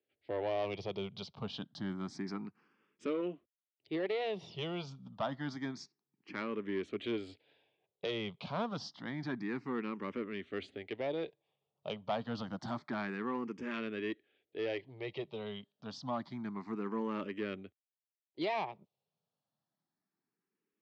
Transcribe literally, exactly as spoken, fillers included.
for a while. We decided to just push it to the season. So here it is. Here's Bikers Against Child Abuse, which is a kind of a strange idea for a nonprofit when you first think about it. Like, bikers, like the tough guy, they roll into town and they they like make it their their small kingdom before they roll out again. Yeah.